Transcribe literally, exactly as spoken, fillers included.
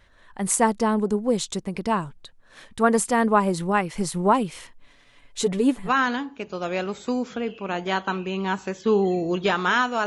and sat down with a wish to think it out, to understand why his wife, his wife, should leave him. Vana, que todavía lo sufre y por allá también hace su llamado